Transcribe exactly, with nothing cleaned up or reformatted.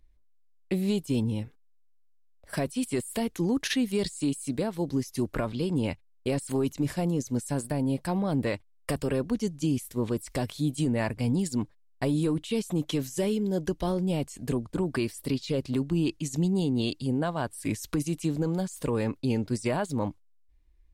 Введение. Хотите стать лучшей версией себя в области управления и освоить механизмы создания команды, которая будет действовать как единый организм, а ее участники взаимно дополнять друг друга и встречать любые изменения и инновации с позитивным настроем и энтузиазмом?